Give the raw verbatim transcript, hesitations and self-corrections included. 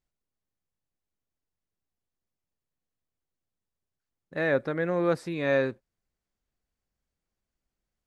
É, eu também não, assim, é.